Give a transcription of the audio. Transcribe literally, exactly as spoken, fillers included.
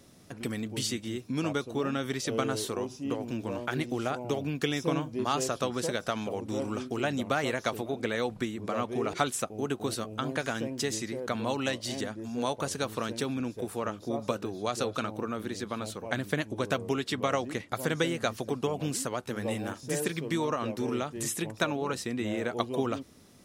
kɛmɛ ni bi seegin minnu bɛ coronavirus bana sɔrɔ dɔgɔkun kɔnɔ ani o la dɔgɔkun kelen kɔnɔ maa sataw bɛ se ka taa mɔgɔ duuru la o la nin b'a yira k'a fɔ ko gɛlɛyaw bɛ yen bana ko la halisa o de kosɔn an ka k'an cɛsiri ka maaw lajija maaw ka se ka furancɛw minnu kofɔra k'u bato waasa u kana coronavirus bana sɔrɔ ani fɛnɛ u ka taa boloci baaraw kɛ a fɛnɛ bɛ ye k'a fɔ ko dɔgɔkun saba tɛmɛnen na district bi wɔɔrɔ ani duuru la district tan ni wɔɔrɔ sen de yera a ko la